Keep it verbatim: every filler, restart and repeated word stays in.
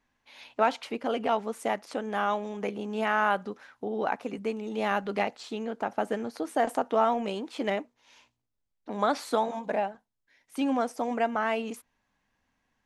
Eu acho que fica legal você adicionar um delineado, o, aquele delineado gatinho tá fazendo sucesso atualmente, né? Uma sombra, sim, uma sombra mais